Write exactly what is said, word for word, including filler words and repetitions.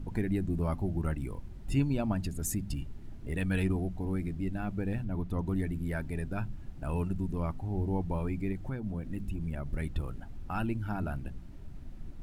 ũkĩrĩria thutha wa kũgurario. Timu ya Manchester City ĩremereirwo gũkorwo ĩgĩthiĩ na mbere na gũtongoria ligi ya Ngeretha na ũũ nĩ thutha wa kũhũrwo bao igĩrĩ kwa ĩmwe nĩ timu ya Brighton. Erling Haaland